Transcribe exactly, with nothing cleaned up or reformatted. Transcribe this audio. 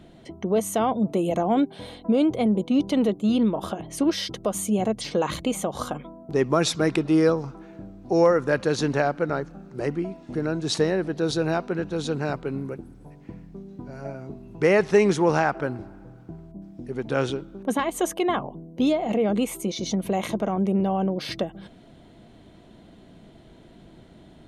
Die U S A und der Iran müssen einen bedeutenden Deal machen, sonst passieren schlechte Sachen. They must make a deal, or if that doesn't happen, I maybe can understand. If it doesn't happen, it doesn't happen. But uh, bad things will happen if it doesn't. Was heisst das genau? Wie realistisch ist ein Flächenbrand im Nahen Osten?